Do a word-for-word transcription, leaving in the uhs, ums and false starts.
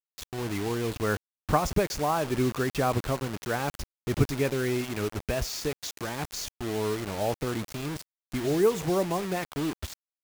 for the Orioles, where Prospects Live, they do a great job of covering the draft. They put together a, you know, the best six drafts for, you know, all thirty teams. The Orioles were among that group.